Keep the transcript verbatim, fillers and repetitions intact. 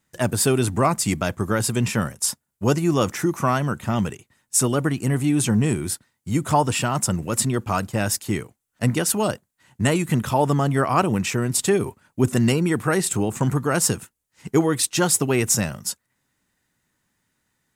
This episode is brought to you by Progressive Insurance. Whether you love true crime or comedy, celebrity interviews or news, you call the shots on what's in your podcast queue. And guess what? Now you can call them on your auto insurance too, with the Name Your Price tool from Progressive. It works just the way it sounds.